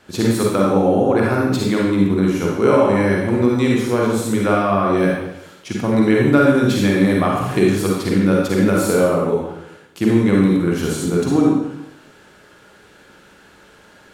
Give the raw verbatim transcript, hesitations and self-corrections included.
재밌었다고 우리 한재경님 보내주셨고요. 예, 형도님 수고하셨습니다. 예, 쥐팡님의 흩날리는 진행에 마크해 주셔서 재밌나, 재밌났어요. 라고 김은경님 보내주셨습니다. 두 분